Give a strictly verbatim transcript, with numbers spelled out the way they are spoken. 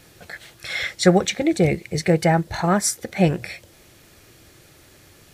So what you're going to do is go down past the pink